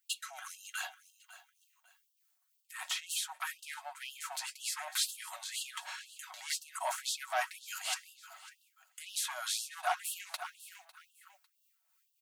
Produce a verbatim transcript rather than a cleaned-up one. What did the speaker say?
qui tournieren. Der Chief zog ein Geometrie von sich die Selbsttüren sich hin und ließ den Offizier weitergerichtet. He says,